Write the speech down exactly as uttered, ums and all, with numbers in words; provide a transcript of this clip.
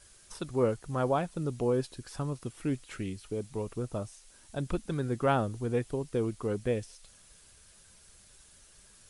At work, my wife and the boys took some of the fruit trees we had brought with us, and put them in the ground where they thought they would grow best.